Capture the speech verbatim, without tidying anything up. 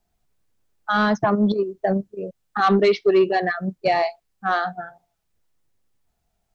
हाँ समझी समझी। हाँ, अमरीश पुरी का नाम क्या है। हाँ हाँ।